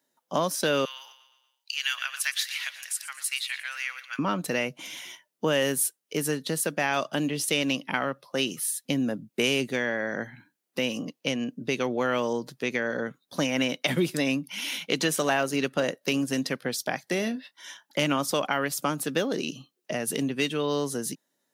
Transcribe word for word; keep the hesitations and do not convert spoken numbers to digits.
Also, you know, I was actually having this conversation earlier with my mom today, was, is it just about understanding our place in the bigger thing, in bigger world, bigger planet, everything? It just allows you to put things into perspective, and also our responsibility as individuals, as